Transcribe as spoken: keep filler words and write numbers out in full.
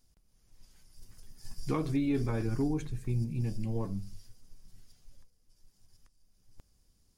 Dat wie by de Roes te finen yn it noarden.